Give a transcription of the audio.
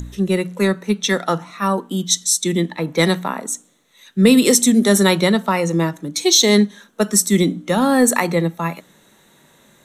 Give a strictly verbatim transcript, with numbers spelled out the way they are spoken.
You can get a clear picture of how each student identifies. Maybe a student doesn't identify as a mathematician, but the student does identify